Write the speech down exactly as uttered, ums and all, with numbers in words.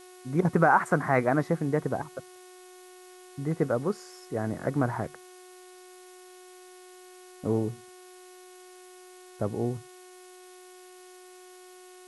دي هتبقى احسن حاجه، انا شايف ان دي هتبقى احسن. دي تبقى بص يعني اجمل حاجه. قول. طب قول.